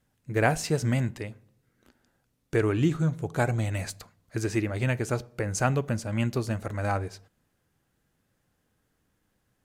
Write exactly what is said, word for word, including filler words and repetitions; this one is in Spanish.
Gracias, mente, pero elijo enfocarme en esto. Es decir, imagina que estás pensando pensamientos de enfermedades.